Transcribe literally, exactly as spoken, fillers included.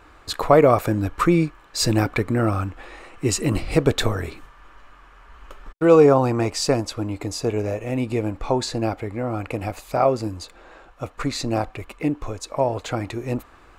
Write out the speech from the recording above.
Quite often the presynaptic neuron is inhibitory. It really only makes sense when you consider that any given postsynaptic neuron can have thousands of presynaptic inputs all trying to influence